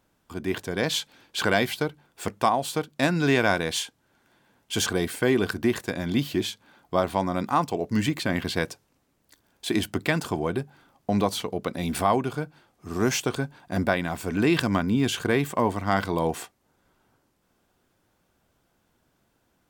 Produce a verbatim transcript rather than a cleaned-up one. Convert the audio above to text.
Gedichteres, schrijfster, vertaalster en lerares. Ze schreef vele gedichten en liedjes, waarvan er een aantal op muziek zijn gezet. Ze is bekend geworden omdat ze op een eenvoudige, rustige en bijna verlegen manier schreef over haar geloof.